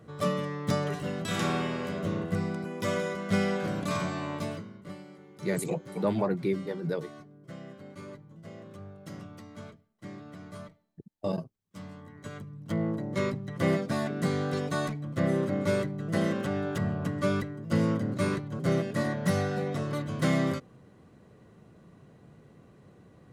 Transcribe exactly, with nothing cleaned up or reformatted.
يعني دمر الجيم جامد أوي. اه